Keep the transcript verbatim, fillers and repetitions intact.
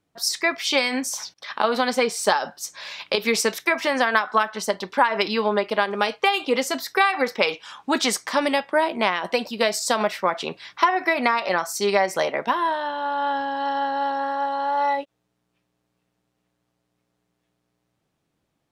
Subscriptions, I always want to say subs. If your subscriptions are not blocked or set to private, you will make it onto my thank you to subscribers page, which is coming up right now. Thank you guys so much for watching. Have a great night, and I'll see you guys later. Bye!